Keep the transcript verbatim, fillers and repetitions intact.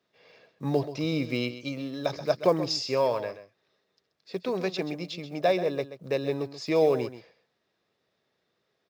motivi, il la la tua missione. Se tu invece mi dici mi dai delle delle nozioni